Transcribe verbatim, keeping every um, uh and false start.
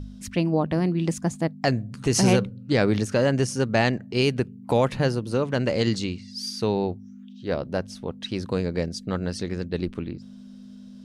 spraying water, and we'll discuss that. And this ahead. is a yeah, we'll discuss. And this is a ban A the court has observed and the L G. So yeah, that's what he's going against, not necessarily the Delhi police.